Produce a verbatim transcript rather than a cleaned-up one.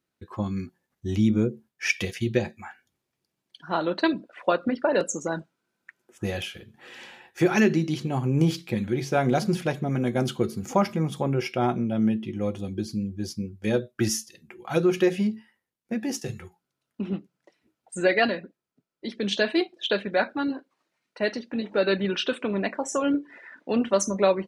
Willkommen, liebe Steffi Bergmann. Hallo Tim, freut mich, bei dir zu sein. Sehr schön. Für alle, die dich noch nicht kennen, würde ich sagen, lass uns vielleicht mal mit einer ganz kurzen Vorstellungsrunde starten, damit die Leute so ein bisschen wissen, wer bist denn du? Also Steffi, wer bist denn du? Sehr gerne. Ich bin Steffi, Steffi Bergmann. Tätig bin ich bei der Lidl Stiftung in Neckarsulm. Und was man, glaube ich,